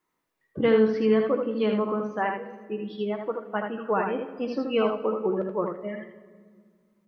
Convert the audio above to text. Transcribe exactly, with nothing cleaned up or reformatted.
Producida por Guillermo González, dirigida por Patty Juárez y su guion por Julio Porter.